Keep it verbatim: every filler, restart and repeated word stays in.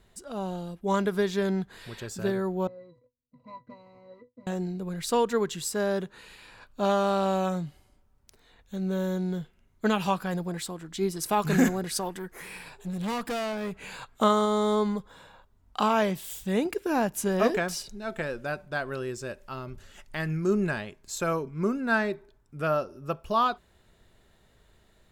uh, WandaVision, which I said. There was and The Winter Soldier, which you said. Uh, and then, or not Hawkeye and The Winter Soldier, Jesus, Falcon and The Winter Soldier, and then Hawkeye. Um, I think that's it. Okay, okay, that that really is it. Um, and Moon Knight. So Moon Knight, the the plot